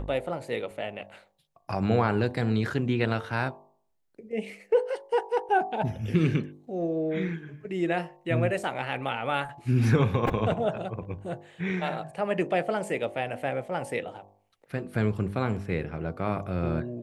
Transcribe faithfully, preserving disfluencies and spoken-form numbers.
ไปฝรั่งเศสกับแฟนเนี่ย อ๋อเมื่อวานเลิกกันวันนี้คืนดีกันแล้วครับ โอ้ก็ดีนะยังไม่ได้สั่งอาหารหมามา โอ้โหครับผม อ่าทำไมถึงไปฝรั่งเศสกับแฟนอ่ะแฟนไปฝรั่งเศสเหรอครับแฟนแฟนเป็นคนฝรั่งเศสครับแล้วก็เออโอ้